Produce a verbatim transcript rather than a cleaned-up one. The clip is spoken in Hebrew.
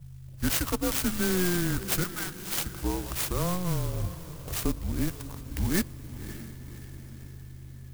יש לי חבר של צמד שכבר עשה, עשה דואט, דואט